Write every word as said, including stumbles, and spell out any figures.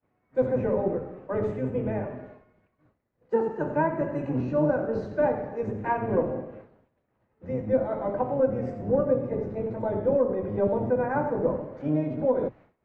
Just because you're older. Or excuse me, ma'am. Just the fact that they can show that respect is admirable. The, the, a, a couple of these Mormon kids came to my door maybe a month and a half ago. Teenage boys.